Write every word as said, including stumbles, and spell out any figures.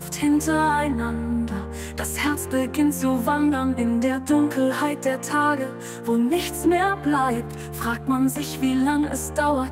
hintereinander. Das Herz beginnt zu wandern in der Dunkelheit der Tage, wo nichts mehr bleibt. Fragt man sich, wie lang es dauert,